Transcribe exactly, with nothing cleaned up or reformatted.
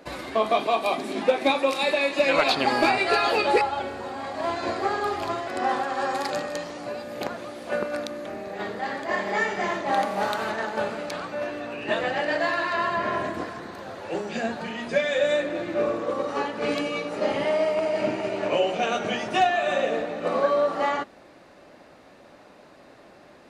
Da kam noch einer hinterher. Meine Damen und Herren. Oh happy day, oh happy day, oh happy day.